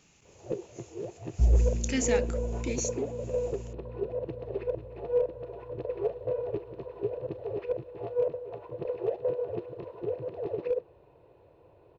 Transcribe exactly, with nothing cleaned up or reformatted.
Казак песня.